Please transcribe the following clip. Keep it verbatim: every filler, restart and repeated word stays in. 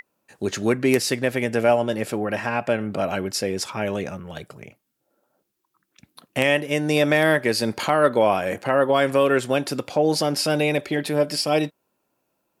which would be a significant development if it were to happen, but I would say is highly unlikely. And in the Americas, in Paraguay, Paraguayan voters went to the polls on Sunday and appear to have decided